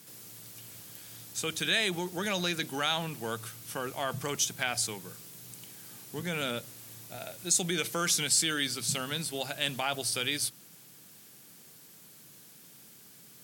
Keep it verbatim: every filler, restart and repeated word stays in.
So today we're, we're going to lay the groundwork for our approach to Passover. We're going to, uh, this will be the first in a series of sermons we'll and Bible studies.